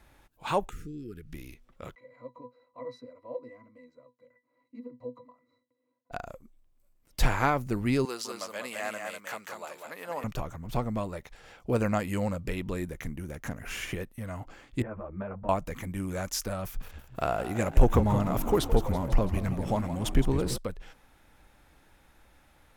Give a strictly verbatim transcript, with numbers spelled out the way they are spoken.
How cool would it be? Okay, how cool. Honestly, out of all the animes out there, even Pokemon, uh, to have the realism of any anime come to life. You know what I'm talking about? I'm talking about like whether or not you own a Beyblade that can do that kind of shit, you know? You have a Metabot that can do that stuff. Uh, you got a Pokemon. Of course, Pokemon would probably be number one on most people's list, but